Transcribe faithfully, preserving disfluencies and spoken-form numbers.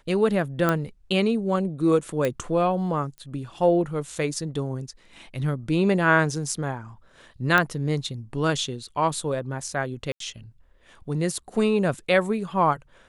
It would have done anyone good for a twelve month to behold her face and doings, and her beaming eyes and smile, not to mention blushes also at my salutation. When this queen of every heart